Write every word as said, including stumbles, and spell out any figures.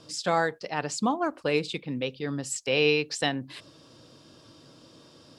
Start at a smaller place, you can make your mistakes and